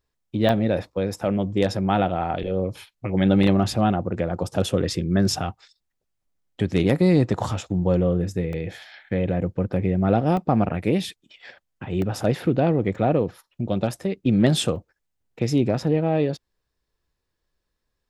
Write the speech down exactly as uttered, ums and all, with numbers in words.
Y ya, mira, después de estar unos días en Málaga, yo recomiendo mínimo una semana porque la Costa del Sol es inmensa. Yo te diría que te cojas un vuelo desde el aeropuerto aquí de Málaga para Marrakech y ahí vas a disfrutar porque, claro, un contraste inmenso. Que sí, que vas a llegar y vas